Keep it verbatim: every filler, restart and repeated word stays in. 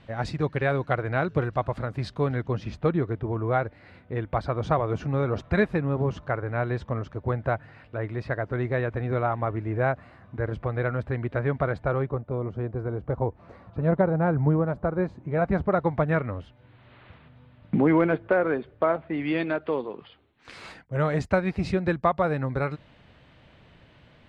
Ha sido creado cardenal por el Papa Francisco en el consistorio que tuvo lugar el pasado sábado. Es uno de los trece nuevos cardenales con los que cuenta la Iglesia Católica y ha tenido la amabilidad de responder a nuestra invitación para estar hoy con todos los oyentes del Espejo. Señor cardenal, muy buenas tardes y gracias por acompañarnos. Muy buenas tardes, paz y bien a todos. Bueno, esta decisión del Papa de nombrar